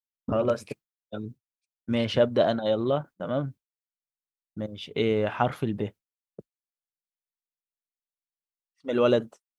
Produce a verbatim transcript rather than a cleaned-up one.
خلاص تمام. ماشي أبدأ أنا يلا تمام. ماشي إيه حرف الب. اسم الولد.